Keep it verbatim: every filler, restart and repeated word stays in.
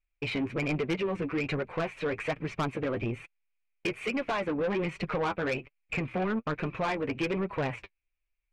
when individuals agree to requests or accept responsibilities. It signifies a willingness to cooperate, conform, or comply with a given request,